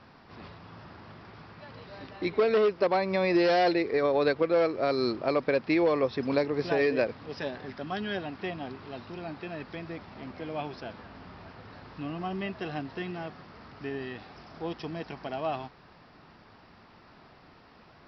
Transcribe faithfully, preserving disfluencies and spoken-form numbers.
¿Y cuál es el tamaño ideal eh, o de acuerdo al, al, al operativo o los simulacros que claro, se deben dar? O sea, el tamaño de la antena, la altura de la antena depende en qué lo vas a usar. Normalmente las antenas de ocho metros para abajo